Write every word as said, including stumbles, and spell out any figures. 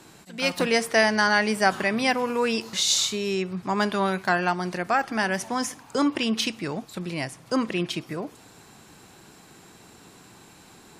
Subiectul este în analiza premierului și în momentul în care l-am întrebat mi-a răspuns în principiu, subliniez, în principiu,